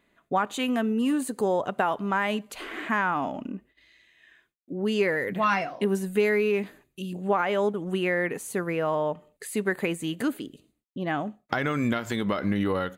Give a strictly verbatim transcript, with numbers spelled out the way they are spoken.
Watching a musical about my town. Weird. Wild. It was very wild, weird, surreal, super crazy, goofy, you know? I know nothing about New York.